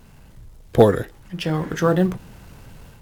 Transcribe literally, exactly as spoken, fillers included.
Porter. Joe Jordan.